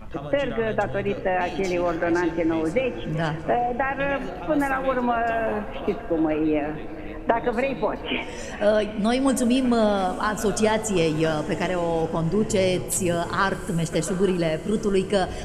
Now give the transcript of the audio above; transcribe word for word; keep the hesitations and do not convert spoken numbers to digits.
Sper că datorită acelei ordonanțe nouăzeci, da. Dar până la urmă știți cum e. Dacă vrei, poți. Noi mulțumim asociației pe care o conduceți, Art Meșteșugurile Prutului, că